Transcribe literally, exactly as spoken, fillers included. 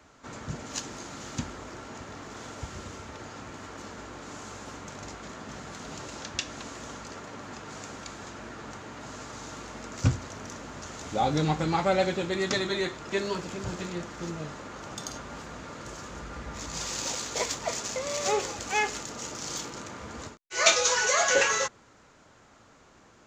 Lagi makan makan lagi tu beli beli beli kena kena beli kena.